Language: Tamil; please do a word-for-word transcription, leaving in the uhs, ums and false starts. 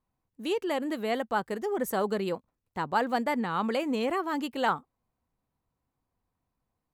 வீட்ல இருந்து வேல பாக்கிறது ஒரு சௌகரியம். தபால் வந்தா நாமளே நேரா வாங்கிக்கலாம்.